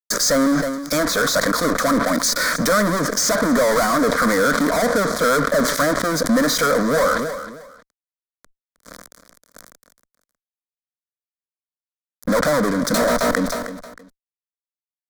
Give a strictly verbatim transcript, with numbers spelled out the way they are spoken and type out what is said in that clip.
Same answer, second clue, twenty points. During his second go-around as premier, he also served as France's Minister of War. No penalty to